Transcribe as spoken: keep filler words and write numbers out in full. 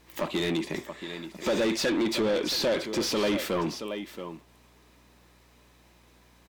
fucking anything. Fucking anything. But they sent me to a Cirque du Soleil film.